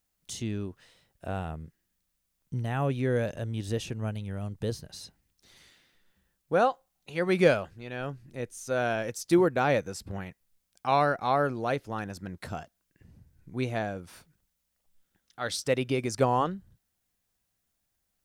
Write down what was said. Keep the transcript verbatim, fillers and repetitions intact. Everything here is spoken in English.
to um, now you're a, a musician running your own business? Well, here we go. You know, it's uh, it's do or die at this point. Our our lifeline has been cut. We have our steady gig is gone.